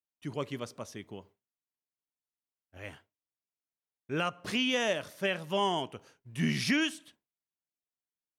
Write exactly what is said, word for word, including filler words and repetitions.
tu crois qu'il va se passer quoi? Rien. La prière fervente du juste